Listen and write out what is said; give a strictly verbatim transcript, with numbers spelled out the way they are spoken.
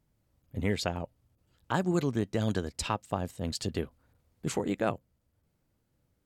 And here's how. I've whittled it down to the top five things to do before you go.